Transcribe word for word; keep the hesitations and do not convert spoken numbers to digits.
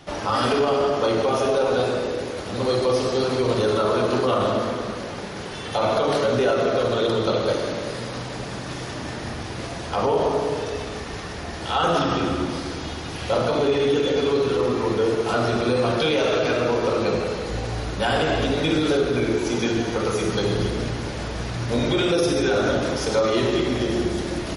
ആലുവ ബൈപ്പാസിന്റെ അവിടെ അന്ന് ബൈപ്പാസ് എനിക്ക് മതിയായിരുന്നു. അവിടെ എത്തുമ്പോഴാണ് തർക്കം, രണ്ട് യാത്രക്കാർ തർക്കം. അപ്പോ ആ ജീപ്പിൽ തർക്കം പരിഹരിക്കത്തക്ക രൂപത്തിലുകൊണ്ട് ആ ജീപ്പിലെ മറ്റൊരു യാത്രക്കാരുടെ പുറത്തിറങ്ങുന്നത്. ഞാൻ പിന്നിലുള്ള സീറ്റിൽ പെട്ട സീറ്റിലേക്ക് മുമ്പിലുള്ള സീറ്റിലാണ് എ പി